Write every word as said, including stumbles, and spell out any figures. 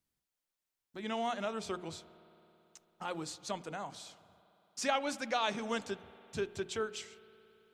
But you know what? In other circles, I was something else. See, I was the guy who went to, to, to church